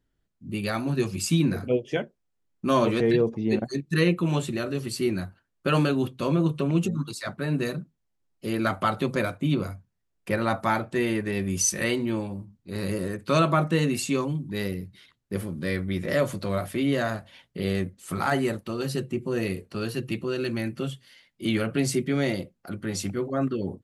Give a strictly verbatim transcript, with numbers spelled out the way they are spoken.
digamos, de ¿De oficina. producción? No, yo Ok, entré, yo oficina. entré como auxiliar de oficina, pero me gustó, me gustó mucho, Ok. porque empecé a aprender eh, la parte operativa, que era la parte de diseño, eh, toda la parte de edición de, de, fo- de video, fotografía, eh, flyer, todo ese tipo de, todo ese tipo de elementos. Y yo al principio me, al principio cuando